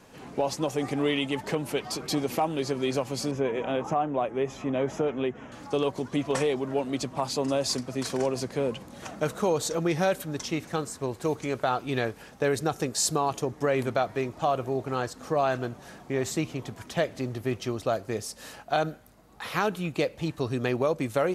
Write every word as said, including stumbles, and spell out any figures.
Whilst nothing can really give comfort to, to the families of these officers at, at a time like this, you know, certainly the local people here would want me to pass on their sympathies for what has occurred. Of course, and we heard from the Chief Constable talking about, you know, there is nothing smart or brave about being part of organised crime and, you know, seeking to protect individuals like this. Um, how do you get people who may well be very